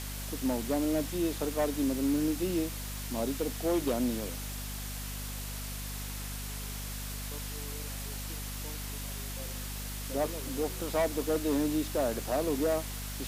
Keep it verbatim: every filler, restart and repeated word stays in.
कुछ मुआवजा मिलना चाहिए, सरकार की मदद मिलनी चाहिए, हमारी तरफ कोई ध्यान नहीं है। डॉक्टर साहब तो कहते हैं जी इसका हेड फैल हो गया,